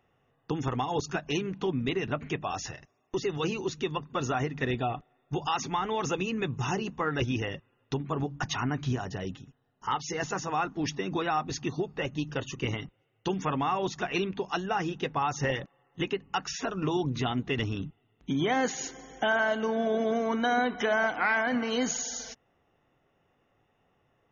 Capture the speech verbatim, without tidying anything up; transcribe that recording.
तुम फरमाओ उसका इल्म तो मेरे रब के पास है, उसे वही उसके वक्त पर जाहिर करेगा। वो आसमानों और जमीन में भारी पड़ रही है, तुम पर वो अचानक ही आ जाएगी। आपसे ऐसा सवाल पूछते हैं गोया आप इसकी खूब तहकीक कर चुके हैं। तुम फरमाओ उसका इल्म तो अल्लाह ही के पास है, लेकिन अक्सर लोग जानते नहीं। यस्अलूनका अनिस